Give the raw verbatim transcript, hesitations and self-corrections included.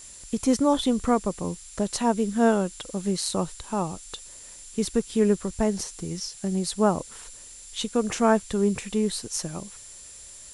It is not improbable that, having heard of his soft heart, his peculiar propensities, and his wealth, she contrived to introduce herself.